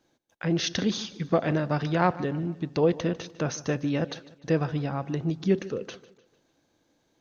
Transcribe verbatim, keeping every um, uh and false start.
Ein Strich über einer Variablen bedeutet, dass der Wert der Variable negiert wird.